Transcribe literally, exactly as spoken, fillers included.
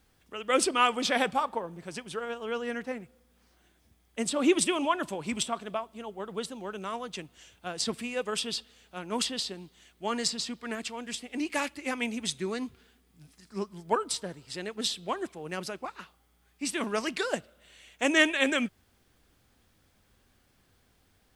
Brother Brosom, I wish I had popcorn because it was really, really entertaining. And so he was doing wonderful. He was talking about, you know, word of wisdom, word of knowledge, and uh, Sophia versus uh, gnosis, and one is a supernatural understanding. And he got, to, I mean, he was doing word studies, and it was wonderful. And I was like, wow, he's doing really good. And then, and then